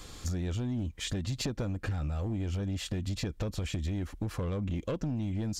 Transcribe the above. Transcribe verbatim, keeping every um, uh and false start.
Jeżeli śledzicie ten kanał, jeżeli śledzicie to, co się dzieje w ufologii od mniej więcej